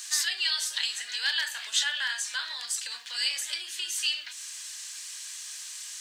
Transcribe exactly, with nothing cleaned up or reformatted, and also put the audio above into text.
sueños, a incentivarlas, a apoyarlas. Vamos, que vos podés. Es difícil.